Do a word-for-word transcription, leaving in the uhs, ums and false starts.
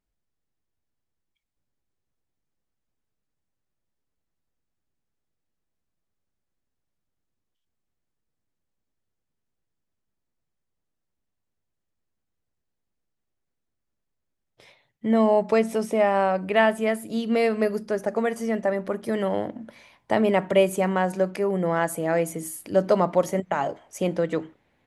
No, pues, o sea, gracias. Y me, me gustó esta conversación también porque uno también aprecia más lo que uno hace. A veces lo toma por sentado, siento yo.